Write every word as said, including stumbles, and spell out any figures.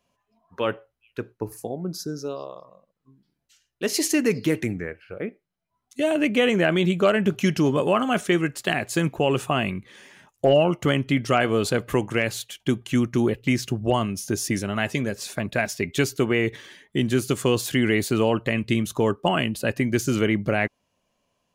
but the performances are, let's just say they're getting there, right? Yeah, they're getting there. I mean, he got into Q two, but one of my favorite stats in qualifying, all twenty drivers have progressed to Q two at least once this season. And I think that's fantastic. Just the way in just the first three races, all ten teams scored points. I think this is very brag.